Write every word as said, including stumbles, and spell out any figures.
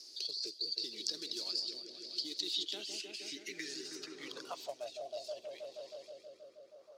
procès continu d'amélioration qui est efficace si existe une information distribuée.